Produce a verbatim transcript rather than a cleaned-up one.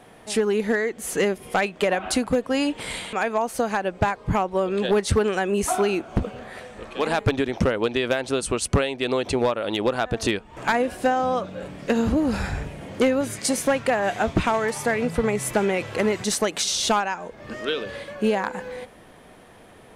It really hurts if I get up too quickly. I've also had a back problem, okay. which wouldn't let me sleep. Okay. What happened during prayer when the evangelists were spraying the anointing water on you? What happened to you? I felt, uh, it was just like a, a power starting from my stomach, and it just like shot out. Really? Yeah.